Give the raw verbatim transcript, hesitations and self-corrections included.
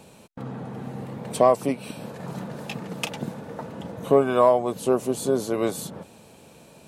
Toffee coated all with surfaces. It was